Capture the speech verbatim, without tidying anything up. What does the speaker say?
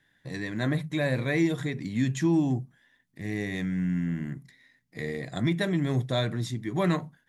eh, de una mezcla de Radiohead y U dos. em, eh, a mí también me gustaba al principio. Bueno,